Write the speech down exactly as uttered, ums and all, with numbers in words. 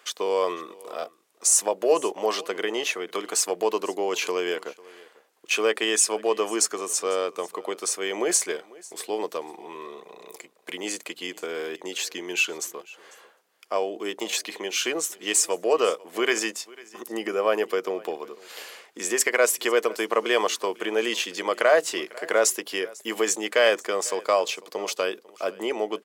что свободу может ограничивать только свобода другого человека. У человека есть свобода высказаться там, в какой-то своей мысли, условно там, принизить какие-то этнические меньшинства. А у этнических меньшинств есть свобода выразить негодование по этому поводу. И здесь как раз-таки в этом-то и проблема, что при наличии демократии как раз-таки и возникает cancel culture, потому что одни могут